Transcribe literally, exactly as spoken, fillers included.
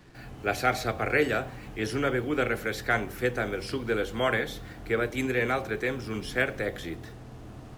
La sarsaparrella és una beguda refrescant feta amb el suc de les móres que va tindre en altre temps un cert èxit.